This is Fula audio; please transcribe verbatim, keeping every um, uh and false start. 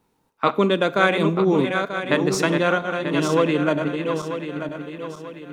hakkunde Dakar e Mbour hedde Sandiara ene waɗi ladde ɗiɗo